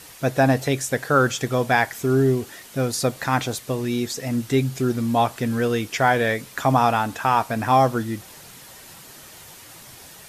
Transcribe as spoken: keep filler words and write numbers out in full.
but then it takes the courage to go back through those subconscious beliefs and dig through the muck and really try to come out on top. And however you